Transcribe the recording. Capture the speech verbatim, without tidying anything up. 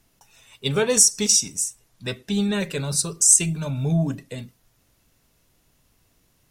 In various species, the pinna can also signal mood and